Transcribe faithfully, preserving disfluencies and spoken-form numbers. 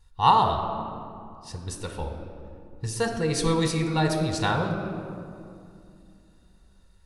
Ah, said Mister Fogg. Is that place where we see the lights we stand?